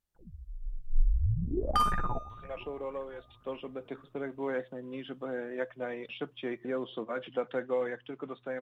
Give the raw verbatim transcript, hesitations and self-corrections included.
Naszą rolą jest to, żeby tych usterek było jak najmniej, żeby jak najszybciej je usuwać. Dlatego jak tylko dostajemy